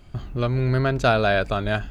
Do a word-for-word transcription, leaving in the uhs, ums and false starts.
แล้วมึงไม่มั่นใจอะไรอะตอนเนี้ย